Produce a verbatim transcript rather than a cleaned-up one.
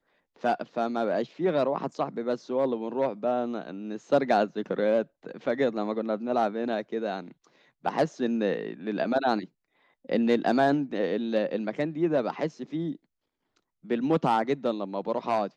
ف... فما بقاش فيه غير واحد صاحبي بس هو اللي بنروح بقى ن- نسترجع الذكريات. فاكر لما كنا بنلعب هنا كده يعني. بحس ان للامانه يعني ان الامان ال- المكان دي ده بحس فيه بالمتعه جدا لما بروح اقعد